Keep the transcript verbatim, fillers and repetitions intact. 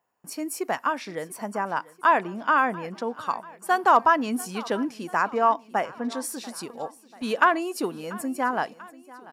一千七百二十人参加了二零二二年周考，三到八年级整体达标百分之四十九，比二零一九年增加了